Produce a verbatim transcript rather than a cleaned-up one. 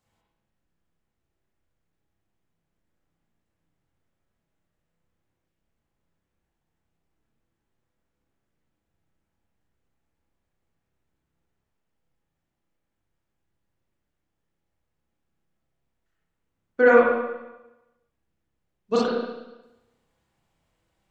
Pero vos,